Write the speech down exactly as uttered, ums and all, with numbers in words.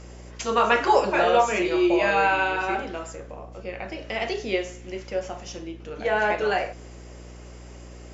No, but Michael loves Singapore yeah. already. He really loves Singapore. Okay, I think I think he has lived here sufficiently to like yeah, kind to of like